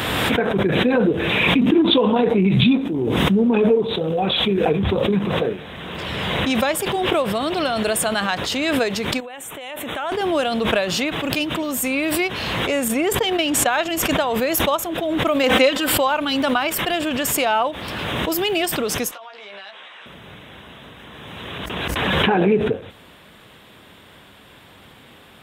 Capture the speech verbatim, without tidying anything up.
que está acontecendo e transformar esse ridículo numa revolução. Eu acho que a gente só tem essa saída. E vai se comprovando, Leandro, essa narrativa de que o S T F está demorando para agir, porque, inclusive, existem mensagens que talvez possam comprometer de forma ainda mais prejudicial os ministros que estão ali, né? Thalita,